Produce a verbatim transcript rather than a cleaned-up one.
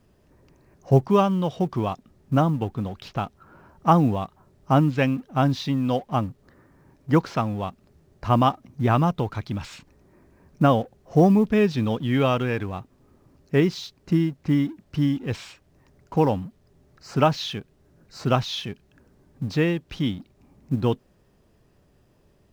北安の北は南北の北、安は安全安心の安、玉山は玉、山と書きます。なお、ホームページの ユーアールエル は エイチティーティーピーエスコロンスラッシュスラッシュジェーピードット